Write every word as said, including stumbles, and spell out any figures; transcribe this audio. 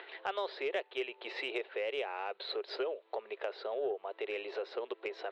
a não ser aquele que se refere à absorção, comunicação ou materialização do pensamento